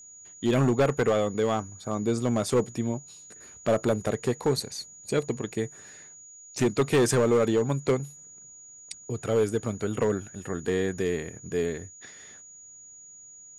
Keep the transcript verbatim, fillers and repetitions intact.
ir a un lugar, pero ¿a dónde vamos? ¿A dónde es lo más óptimo para plantar qué cosas? ¿Cierto? Porque siento que se valoraría un montón otra vez de pronto el rol, el rol de, de, de,